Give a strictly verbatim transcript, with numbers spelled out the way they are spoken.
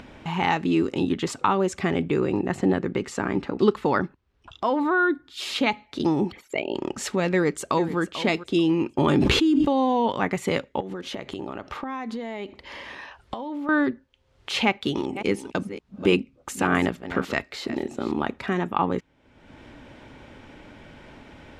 have you, and you're just always kind of doing. That's another big sign to look for. Over checking things, whether it's over checking on people, like I said, over checking on a project. Over checking is a big sign of perfectionism, like kind of always